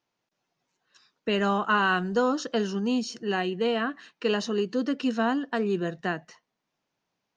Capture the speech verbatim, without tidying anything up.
Però a ambdós els uneix la idea que la solitud equival a llibertat.